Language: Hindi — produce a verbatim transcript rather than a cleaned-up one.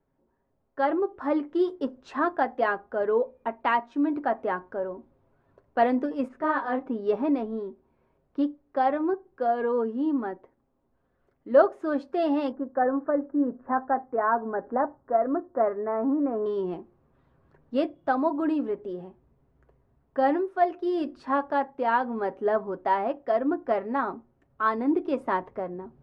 कर्म फल की इच्छा का त्याग करो, अटैचमेंट का त्याग करो, परंतु इसका अर्थ यह नहीं कि कर्म करो ही मत। लोग सोचते हैं कि कर्मफल की इच्छा का त्याग मतलब कर्म करना ही नहीं है। ये तमोगुणी वृत्ति है। कर्मफल की इच्छा का त्याग मतलब होता है कर्म करना, आनंद के साथ करना।